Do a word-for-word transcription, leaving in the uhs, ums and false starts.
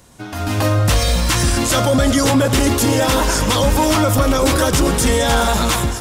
Japo mengi umepitia, maovu ulofanya ukajutia.